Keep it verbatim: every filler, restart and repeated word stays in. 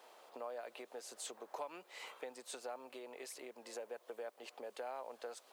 neue Ergebnisse zu bekommen. Wenn sie zusammengehen, ist eben dieser Wettbewerb nicht mehr da und das